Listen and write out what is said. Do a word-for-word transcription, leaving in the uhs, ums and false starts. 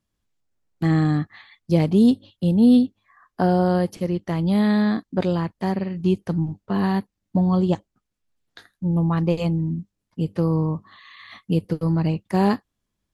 Nah, jadi ini eh, ceritanya berlatar di tempat Mongolia, nomaden gitu. Gitu mereka